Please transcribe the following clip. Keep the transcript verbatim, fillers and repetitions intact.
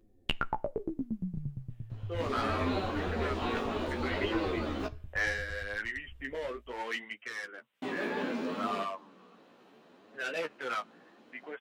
Eh, rivisti molto in Michele, eh, una, una lettera di questo